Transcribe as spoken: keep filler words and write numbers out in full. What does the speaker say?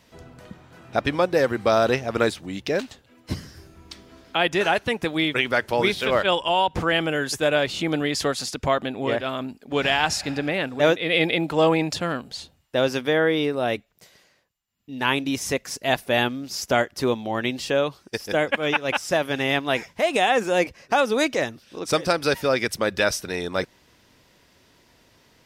Happy Monday, everybody. Have a nice weekend. I did. I think that we, back we fulfill all parameters that a human resources department would yeah. um, would ask and demand was, in, in, in glowing terms. That was a very, like, ninety-six F M start to a morning show. Start by, like, seven a.m. Like, hey, guys, like, how was the weekend? Sometimes great. I feel like it's my destiny. And, like,